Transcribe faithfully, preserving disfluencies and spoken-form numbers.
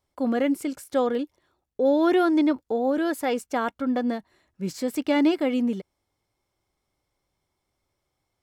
Kumaran silks സ്റ്റോറിൽ ഓരോന്നിനും ഓരോ സൈസ് ചാർട്ട് ഉണ്ടെന്ന് വിശ്വസിക്കാനേ കഴിയുന്നില്ല.